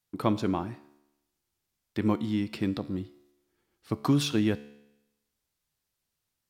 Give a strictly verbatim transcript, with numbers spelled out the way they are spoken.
Kom til mig. Det må I ikke hindre dem i. For Guds rige er